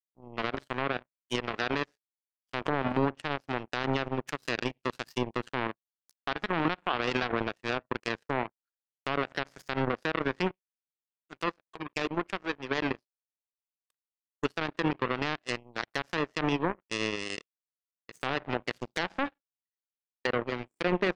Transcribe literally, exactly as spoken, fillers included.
Nogales, Sonora, y en Nogales son como muchas montañas, muchos cerritos así, entonces como, parece como una favela, güey, en la ciudad, porque es como, todas las casas están en los cerros y así, entonces como que hay muchos desniveles. Justamente en mi colonia, en la casa de este amigo, eh, estaba como que su casa, pero enfrente de